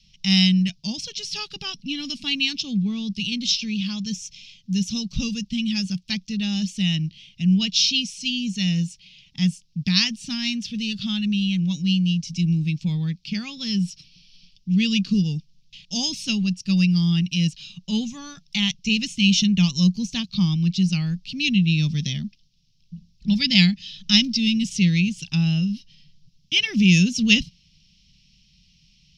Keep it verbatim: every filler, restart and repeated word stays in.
And also just talk about, you know, the financial world, the industry, how this this whole COVID thing has affected us, and and what she sees as as bad signs for the economy and what we need to do moving forward. Carol is really cool. Also, what's going on is over at davis nation dot locals dot com, which is our community over there. Over there, I'm doing a series of interviews with